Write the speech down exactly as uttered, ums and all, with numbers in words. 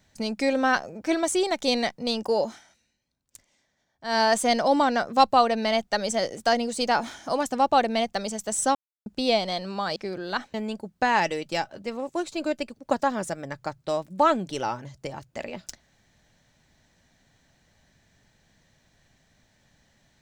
Niin kyllä mä, kyllä mä siinäkin niinku, ää, sen oman vapauden menettämisen, tai niinku siitä omasta vapauden menettämisestä saa pienen mai kyllä. Niinku päädyit, ja voiko niinku jotenkin kuka tahansa mennä katsoa vankilaan teatteria?